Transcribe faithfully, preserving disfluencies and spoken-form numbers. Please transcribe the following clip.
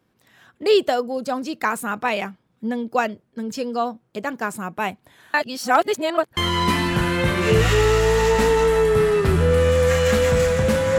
你得牛种子加三摆啊，两罐两千五，会当加三摆。啊，伊小的年份。